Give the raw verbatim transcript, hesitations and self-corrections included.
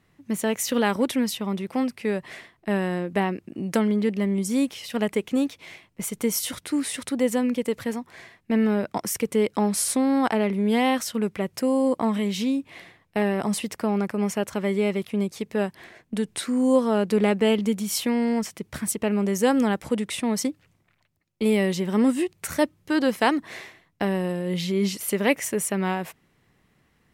Mais c'est vrai que sur la route, je me suis rendu compte que euh, bah, dans le milieu de la musique, sur la technique, bah, c'était surtout, surtout des hommes qui étaient présents. Même euh, en, ce qui était en son, à la lumière, sur le plateau, en régie. Euh, ensuite, quand on a commencé à travailler avec une équipe de tours, de labels, d'édition, c'était principalement des hommes, dans la production aussi. Et euh, j'ai vraiment vu très peu de femmes. Euh, j'ai, c'est vrai que ça, ça m'a